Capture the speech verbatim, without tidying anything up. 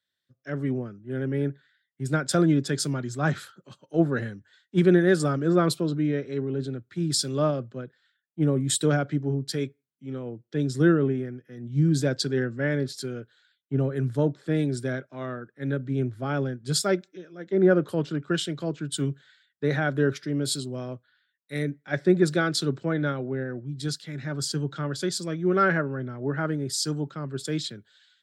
everyone, you know what I mean? He's not telling you to take somebody's life over him. Even in Islam, Islam is supposed to be a, a religion of peace and love, but you know, you still have people who take, you know, things literally and and use that to their advantage to, you know, invoke things that are end up being violent, just like eh, like any other culture, the Christian culture too, they have their extremists as well. And I think it's gotten to the point now where we just can't have a civil conversation like you and I are having right now. We're having a civil conversation